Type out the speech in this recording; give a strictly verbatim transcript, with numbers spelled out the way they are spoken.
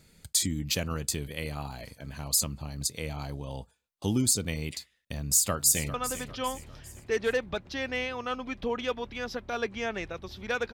to generative A I and how sometimes A I will hallucinate and start saying. ਤੇ ਜਿਹੜੇ ਬੱਚੇ ਨੇ ਉਹਨਾਂ ਨੂੰ ਵੀ ਥੋੜੀਆਂ ਬਹੁਤੀਆਂ ਸੱਟਾਂ ਲੱਗੀਆਂ ਨੇ ਤਾਂ ਤਸਵੀਰਾਂ